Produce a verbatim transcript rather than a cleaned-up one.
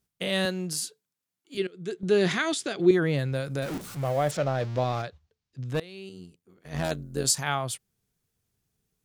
And, you know, the, the house that we're in, the, that my wife and I bought, they had this house